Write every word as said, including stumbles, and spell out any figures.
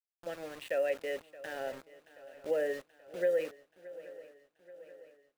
one-woman show I did um, was really